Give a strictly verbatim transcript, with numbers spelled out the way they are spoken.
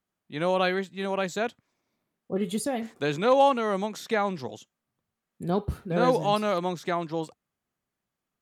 You know what I you know what I said? What did you say? There's no honor amongst scoundrels. Nope. There no isn't. honor amongst scoundrels.